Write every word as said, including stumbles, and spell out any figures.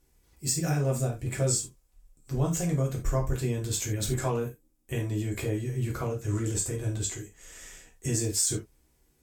You see, I love that, because the one thing about the property industry, as we call it in the U K, you, you call it the real estate industry, is it's